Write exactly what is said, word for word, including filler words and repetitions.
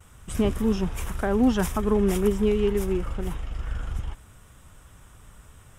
Снять лужу. Такая лужа огромная, мы из нее еле выехали.